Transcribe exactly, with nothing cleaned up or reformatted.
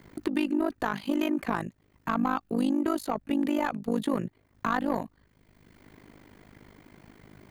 ᱩᱫᱵᱤᱜᱽᱱᱚ ᱛᱟᱦᱮᱸ ᱞᱮᱱᱠᱷᱟᱱ ᱟᱢᱟᱜ ᱩᱭᱱᱰᱳ ᱥᱚᱯᱤᱝ ᱨᱮᱭᱟᱜ ᱵᱩᱡᱩᱱ ᱟᱨᱦᱚᱸ